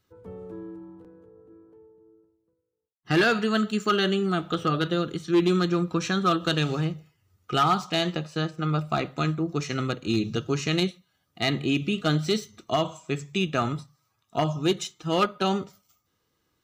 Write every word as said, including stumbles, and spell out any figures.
Hello everyone, की for learning में आपका स्वागत है। और इस वीडियो में जो हम क्वेश्चन सॉल्व कर रहे हैं वो है class tenth exercise number five point two question number eight. The question is an AP consist of fifty terms of which third term